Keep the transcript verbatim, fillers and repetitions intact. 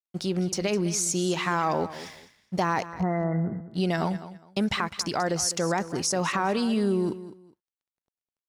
even today we see how that can, you know, impact the artist directly. So how do you